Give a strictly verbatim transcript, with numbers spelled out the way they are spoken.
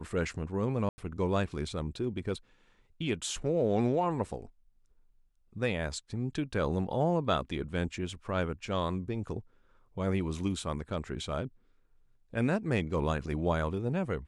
refreshment room and offered Golightly some too, because he had sworn wonderful. They asked him to tell them all about the adventures of Private John Binkle while he was loose on the countryside, and that made Golightly wilder than ever.